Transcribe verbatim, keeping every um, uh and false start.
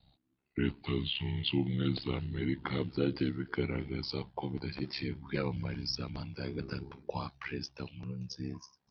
Leta Zunze Ubumwe za Amerika byagiye bigaragaza ko bidashyigikiye kwiyamamariza manda ya gatatu kwa Perezida Nkurunziza